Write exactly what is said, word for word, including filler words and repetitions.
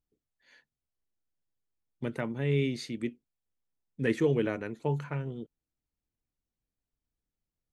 มันทำให้ชีวิตในช่วงเวลานั้นค่อนข้าง